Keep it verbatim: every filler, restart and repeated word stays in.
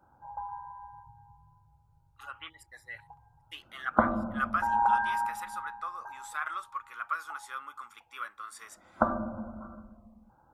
Lo tienes que hacer. Sí, en La Paz. En La Paz, y lo tienes que hacer sobre todo y usarlos porque La Paz es una ciudad muy conflictiva, entonces